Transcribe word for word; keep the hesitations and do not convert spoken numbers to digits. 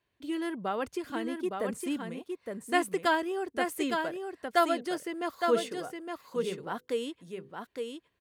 Modular باورچی خانے کی تنصیب میں دستکاری اور تفصیل پر توجہ سے میں خوش ہوا۔ یہ واقعی یہ واقعی